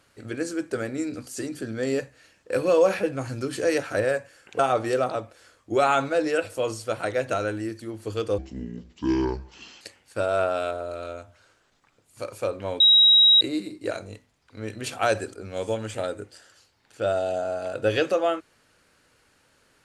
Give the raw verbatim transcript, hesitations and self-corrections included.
بنسبة تمانين أو تسعين في المية هو واحد ما عندوش أي حياة، لعب يلعب وعمال يحفظ في حاجات على اليوتيوب في خطط وبتاع. ف... ف... فالموضوع ايه يعني، م- مش عادل، الموضوع مش عادل. فده غير طبعا